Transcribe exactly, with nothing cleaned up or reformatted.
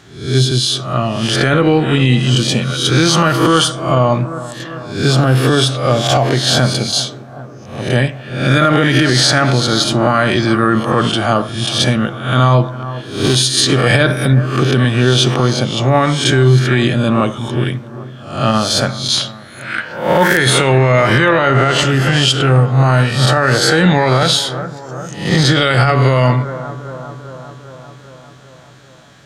This is uh, understandable. We need entertainment. So this is my first. Um, this is my first uh, topic sentence. Okay, and then I'm going to give examples as to why it is very important to have entertainment, and I'll just skip ahead and put them in here. Supporting sentence one, two, three, and then my concluding uh, sentence. Okay, so uh, here I've actually finished uh, my entire essay, more or less. You can see that I have. Um,